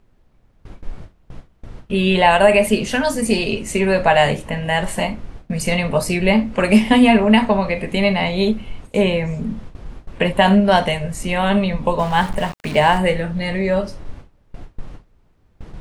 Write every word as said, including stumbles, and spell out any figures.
Y la verdad que sí, yo no sé si sirve para distenderse, Misión Imposible, porque hay algunas como que te tienen ahí eh, prestando atención y un poco más transpiradas de los nervios.